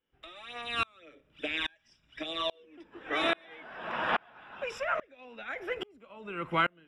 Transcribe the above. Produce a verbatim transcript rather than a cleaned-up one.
Oh, that's cold, right? He sounds like old. I think he's got all the requirements.